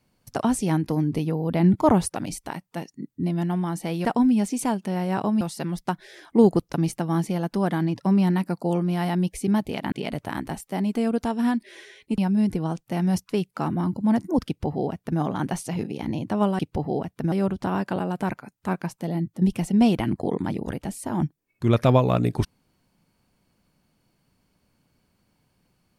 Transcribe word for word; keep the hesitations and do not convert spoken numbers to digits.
asiantuntijuuden korostamista, että nimenomaan se ei ole omia sisältöjä ja omia semmoista luukuttamista, vaan siellä tuodaan niitä omia näkökulmia ja miksi mä tiedän, tiedetään tästä. Ja niitä joudutaan vähän niitä myyntivaltteja myös twiikkaamaan, kun monet muutkin puhuu, että me ollaan tässä hyviä, niin tavallaan puhuu, että me joudutaan aika lailla tarka- tarkastelemaan, että mikä se meidän kulma juuri tässä on. Kyllä tavallaan niin kuin